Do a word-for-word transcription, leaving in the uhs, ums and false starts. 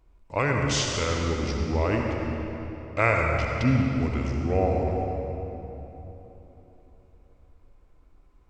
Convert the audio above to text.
I understand what is right and do what is wrong.